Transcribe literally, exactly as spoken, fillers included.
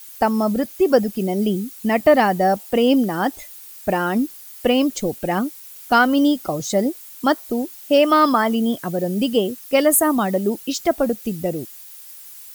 ತಮ್ಮ ವೃತ್ತಿ ಬದುಕಿನಲ್ಲಿ ನಟರಾದ ಪ್ರೇಮ್ ನಾಥ್, ಪ್ರಾಣ್, ಪ್ರೇಮ್ ಚೋಪ್ರಾ, ಕಾಮಿನಿ ಕೌಶಲ್ ಮತ್ತು ಹೇಮಾ ಮಾಲಿನಿ ಅವರೊಂದಿಗೆ ಕೆಲಸ ಮಾಡಲು ಇಷ್ಟಪಡುತ್ತಿದ್ದರು.